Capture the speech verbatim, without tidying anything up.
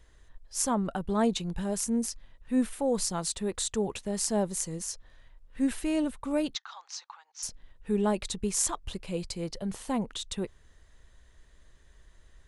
Some obliging persons who force us to extort their services, who feel of great consequence, who like to be supplicated and thanked to